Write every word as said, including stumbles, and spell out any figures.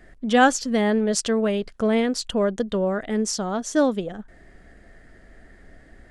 Just then Mister Waite glanced toward the door and saw Sylvia.